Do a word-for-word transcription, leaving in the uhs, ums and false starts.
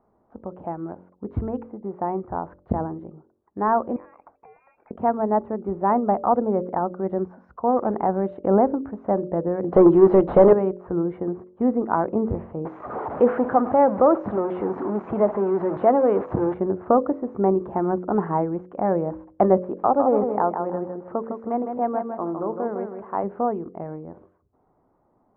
cameras, which makes the design task challenging. Now, in the camera network designed by automated algorithms score on average eleven percent better than user-generated solutions using our interface. If we compare both solutions, we see that the user-generated solution focuses many cameras on high-risk areas, and that the automated algorithms focus many cameras on lower-risk, high-volume areas.